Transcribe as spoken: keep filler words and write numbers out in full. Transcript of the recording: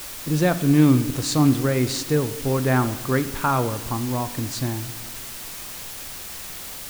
It is afternoon, but the sun's rays still pour down with great power upon rock and sand.